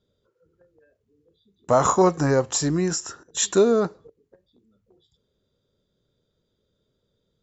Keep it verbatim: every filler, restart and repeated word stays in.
походный оптимист что